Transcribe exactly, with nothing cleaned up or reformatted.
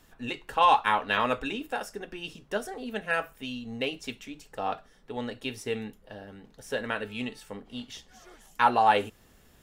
lit cart out now, and I believe that's going to be... He doesn't even have the native treaty card, the one that gives him um, a certain amount of units from each ally.